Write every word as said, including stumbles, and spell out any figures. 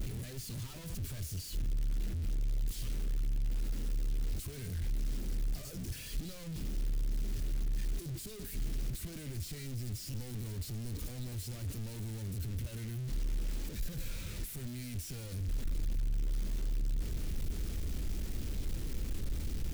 Okay, so hot off the presses. Twitter. Uh, you know, it took Twitter to change its logo to look almost like the logo of the competitor for me to